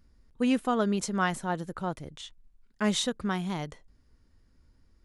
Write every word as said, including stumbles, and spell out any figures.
Will you follow me to my side of the cottage?" I shook my head.